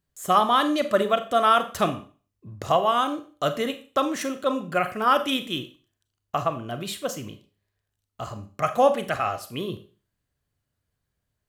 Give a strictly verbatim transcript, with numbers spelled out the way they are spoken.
सामान्यपरिवर्तनार्थं भवान् अतिरिक्तं शुल्कं ग्रह्णातीति अहं न विश्वसिमि। अहं प्रकोपितः अस्मि।